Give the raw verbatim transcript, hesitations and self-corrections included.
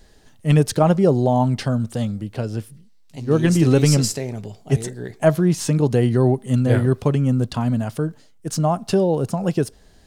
And it's got to be a long-term thing, because if it you're going to be living in sustainable, I it's agree. Every single day you're in there, yeah. you're putting in the time and effort. It's not till, it's not like it's